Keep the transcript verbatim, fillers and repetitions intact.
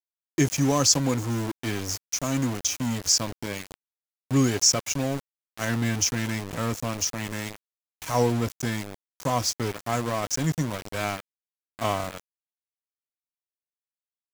if you are someone who is trying to achieve something really exceptional, Ironman training, marathon training, powerlifting, CrossFit, high rocks, anything like that, uh,